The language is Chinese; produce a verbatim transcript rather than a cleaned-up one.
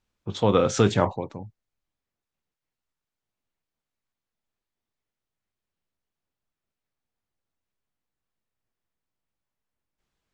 不错的社交活动。